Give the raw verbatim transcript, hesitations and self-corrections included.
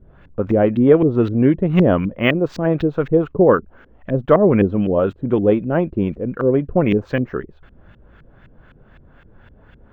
but the idea was as new to him and the scientists of his court as Darwinism was to the late nineteenth and early twentieth centuries.